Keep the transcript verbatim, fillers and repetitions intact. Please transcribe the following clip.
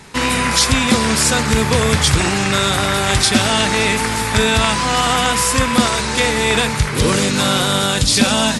संग वो छूना चाहे आसमां के रंग उड़ना चाहे।